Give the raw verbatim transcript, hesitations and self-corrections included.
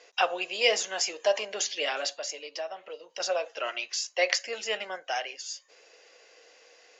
Avui dia és una ciutat industrial especialitzada en productes electrònics, tèxtils i alimentaris.